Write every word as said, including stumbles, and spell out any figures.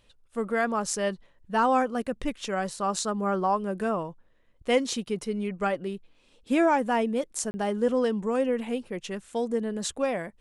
for Grandma said, "Thou art like a picture I saw somewhere long ago." Then she continued brightly, "Here are thy mitts and thy little embroidered handkerchief folded in a square.